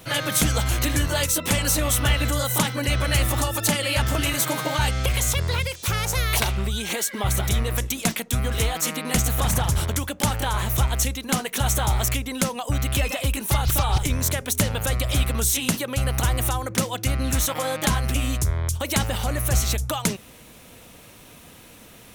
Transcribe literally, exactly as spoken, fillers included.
Hvad betyder? Det lyder ikke så pænt og ser usmageligt ud af fræk, men det er banalt for kort fortale, jeg er politisk ukorrekt. Det kan simpelthen ikke passe. Klap den lige i hesten, moster. Dine værdier kan du jo lære til dit næste foster. Og du kan brokke dig herfra til dit nonnekloster. Og skrige dine lunger ud, det giver jeg ikke en fuck for. Ingen skal bestemme, hvad jeg ikke må sige. Jeg mener drengefarven er blå, og det er den lyserøde, der er en pige. Og jeg vil holde fast i jargonen.